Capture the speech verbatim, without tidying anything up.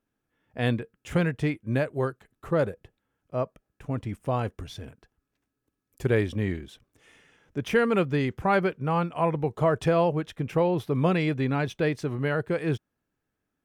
and Trinity Network Credit, up twenty-five percent. Today's news. The chairman of the private non-auditable cartel, which controls the money of the United States of America, is